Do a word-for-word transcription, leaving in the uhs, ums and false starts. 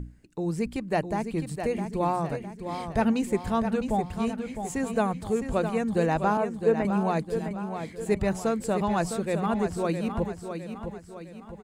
aux équipes d'attaque du territoire. Parmi ces trente-deux pompiers, six d'entre eux proviennent de la base de Maniwaki. Ces personnes seront assurément déployées pour